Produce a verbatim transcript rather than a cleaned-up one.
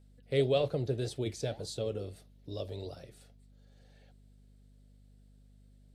Hey, welcome to this week's episode of Loving Life.